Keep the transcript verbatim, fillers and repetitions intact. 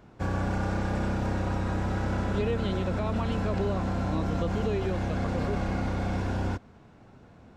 Деревня не такая маленькая была, она тут оттуда идет, сейчас покажу.